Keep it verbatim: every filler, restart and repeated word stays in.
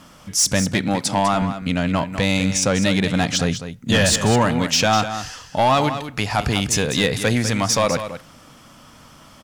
spend a bit more time, you know, not being so negative and actually you know, yeah. scoring, which uh, I would be happy to, yeah, if he was in my side, I'd